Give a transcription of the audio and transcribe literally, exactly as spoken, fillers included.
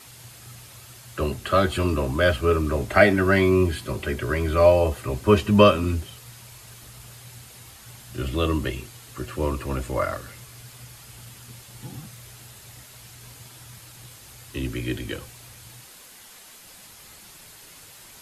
Don't touch them. Don't mess with them. Don't tighten the rings. Don't take the rings off. Don't push the buttons. Just let them be for twelve to twenty-four hours. And you'll be good to go.